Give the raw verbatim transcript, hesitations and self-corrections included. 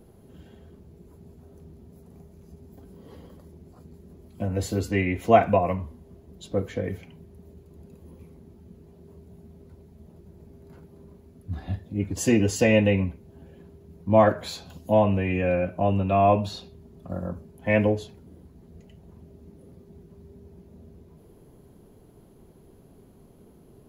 And this is the flat bottom spoke shave. You can see the sanding marks on the uh, on the knobs or handles.